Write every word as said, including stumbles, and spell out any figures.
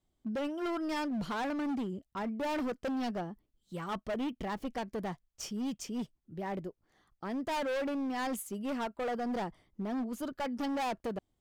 ಬೆಂಗ್ಳೂರ್ನ್ಯಾಗ್ ಭಾಳ ಮಂದಿ ಅಡ್ಡ್ಯಾಡ್ ಹೊತ್ತನ್ಯಾಗ ಯಾಪರಿ ಟ್ರಾಫಿಕ್ ಆಗ್ತದ ಛೀ ಛೀ ಬ್ಯಾಡ್ದು, ಅಂತಾ ರೋಡಿನ್ ಮ್ಯಾಲ್ ಸಿಗಿ ಹಾಕ್ಕೊಳದಂದ್ರ ನಂಗ್ ಉಸರ್ ಕಟ್ಟದ್ಹಂಗ ಆಗ್ತದ.